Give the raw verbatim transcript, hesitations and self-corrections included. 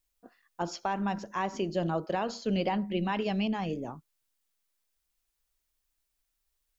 els fàrmacs àcids o neutrals s'uniran primàriament a ella.